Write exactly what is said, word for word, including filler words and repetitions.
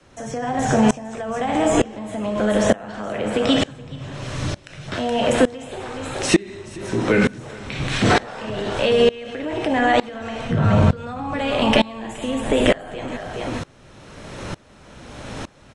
La sociedad, las condiciones laborales y el pensamiento de los trabajadores de Quito. Eh, ¿Estás listo? Sí, sí, súper. Okay. Eh, primero que nada, ayúdame con tu nombre, en qué año naciste y qué